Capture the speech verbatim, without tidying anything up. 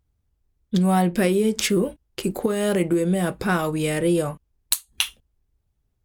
Nywal pa Yecu kikwero i dwe me apar wiye aryo.